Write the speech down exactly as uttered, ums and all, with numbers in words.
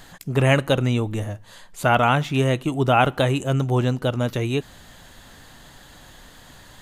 ग्रहण करने योग्य है। सारांश यह है कि उदार का ही अन्न भोजन करना चाहिए।